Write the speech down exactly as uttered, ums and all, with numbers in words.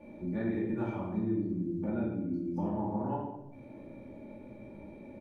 جارية كده حوالين البلد، مرة مرة.